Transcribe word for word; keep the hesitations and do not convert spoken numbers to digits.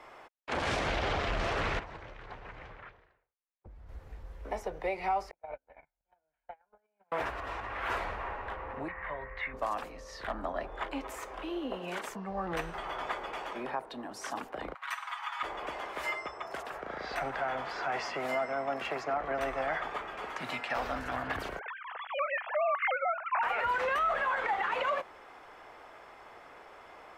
That's a big house you got up there. We pulled two bodies from the lake. It's me. It's Norman. You have to know something. Sometimes I see Mother when she's not really there. Did you kill them, Norman? I don't know, Norman! I don't...